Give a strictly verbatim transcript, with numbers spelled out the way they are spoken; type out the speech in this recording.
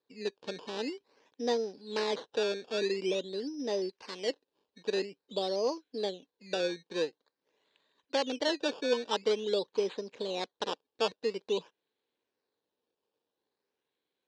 លឹកផុនហាននិង Milestone Early Learning នៅ Thanet, Greensboro និង Belgrade រដ្ឋមន្ត្រីក្រសួងអប់រំលោក Jason Clare ប្រាប់ប៉ុស្តិ៍ទូរទស្សន៍